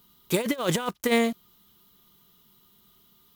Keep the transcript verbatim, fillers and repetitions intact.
कहदे हो जाओ आप ते